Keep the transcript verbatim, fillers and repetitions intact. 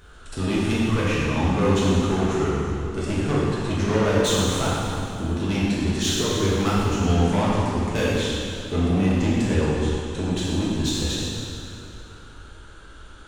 to leave the impression on Groton courtroom that he hoped to draw out some fact that would lead to the discovery of matters more vital to the case than the mere details to which the witness testified.